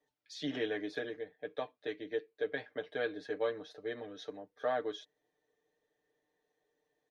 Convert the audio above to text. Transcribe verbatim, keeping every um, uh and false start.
Siililegi selge, et apteegikette pehmelt öeldes ei vaimusta võimalus oma praegust